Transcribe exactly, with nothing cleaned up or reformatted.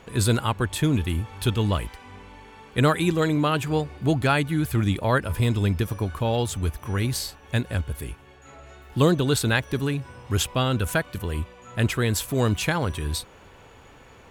is an opportunity to delight. In our e-learning module, we'll guide you through the art of handling difficult calls with grace and empathy. Learn to listen actively, respond effectively, and transform challenges